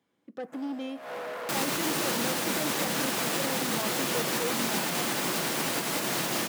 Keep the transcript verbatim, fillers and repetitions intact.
की पत्नी ने टाइटन सबमर्सिबल सबमेर्सिबल मॉडल को छोड़ दिया है।